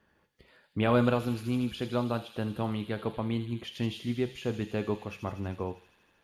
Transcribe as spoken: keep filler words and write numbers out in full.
"Miałem razem z nimi przeglądać ten tomik jako pamiętnik szczęśliwie przebytego koszmarnego